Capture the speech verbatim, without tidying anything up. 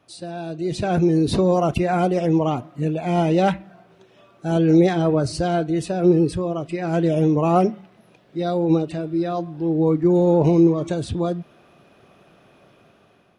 السادسة من سورة آل عمران، الآية المئة والسادسة من سورة آل عمران: يوم تبيض وجوه وتسود.